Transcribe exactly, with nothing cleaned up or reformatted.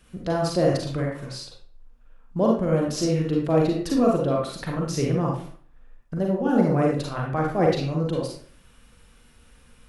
downstairs to breakfast. Montmorency had invited two other dogs to come and see him off, and they were whiling away the time by fighting on the doorstep.